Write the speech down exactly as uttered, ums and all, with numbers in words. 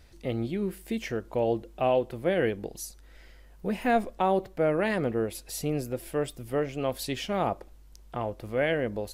a new feature called out variables. We have out parameters since the first version of C sharp. Out variables